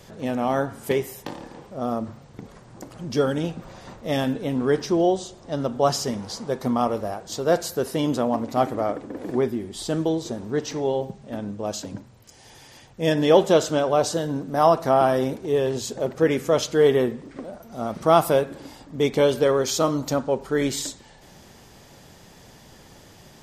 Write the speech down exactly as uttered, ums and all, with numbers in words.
in our faith um, journey, and in rituals and the blessings that come out of that. So that's the themes I want to talk about with you: symbols and ritual and blessing. In the Old Testament lesson, Malachi is a pretty frustrated uh, prophet because there were some temple priests